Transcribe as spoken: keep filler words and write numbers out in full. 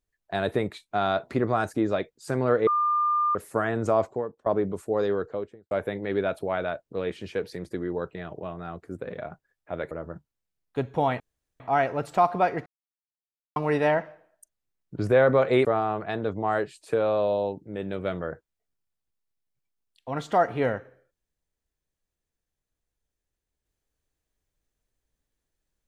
And I think uh, Peter Polansky is like similar age, friends off court probably before they were coaching. So I think maybe that's why that relationship seems to be working out well now, because they uh, have that whatever. Good point. All right, let's talk about your. Were you there? I was there about eight from end of March till mid-November. I want to start here.